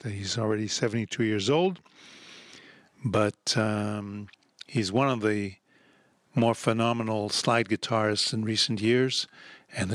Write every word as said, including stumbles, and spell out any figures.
He's already seventy-two years old, but um, he's one of the more phenomenal slide guitarists in recent years. And